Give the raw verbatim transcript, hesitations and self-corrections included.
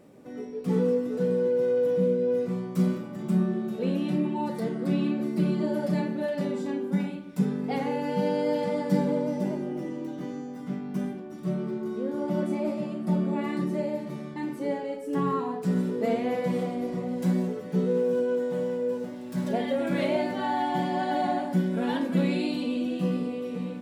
Clean water, green field, and pollution-free air. You'll take for granted until it's not there. Let the river run green.